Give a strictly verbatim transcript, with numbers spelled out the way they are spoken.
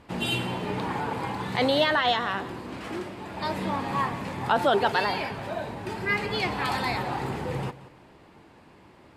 อันนี้อะไรอะคะเอาส่วนค่ะเอาส่วนกับอะไรหน้าพี่กี้ทานอะไรอะ